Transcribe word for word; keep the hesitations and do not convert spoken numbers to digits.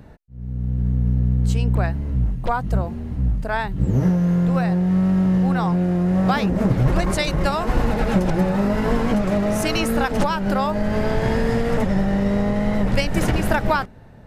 cinque, quattro, tre, due, uno, vai, duecento, sinistra quattro, venti, sinistra quattro.